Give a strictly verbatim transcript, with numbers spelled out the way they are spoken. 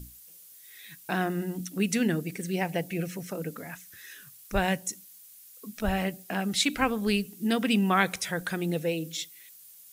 Um, we do know because we have that beautiful photograph. But, but um, she probably, nobody marked her coming of age.